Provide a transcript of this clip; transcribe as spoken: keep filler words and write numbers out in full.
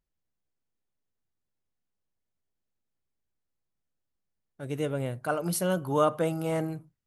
Oh gitu ya Bang ya. Kalau misalnya gua pengen